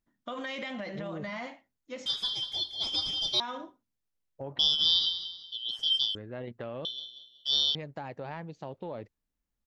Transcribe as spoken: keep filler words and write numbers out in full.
Hôm nay đang rảnh rỗi nè. Yes. Không? Ok. Về gia đình tớ. Hiện tại tôi hai mươi sáu tuổi.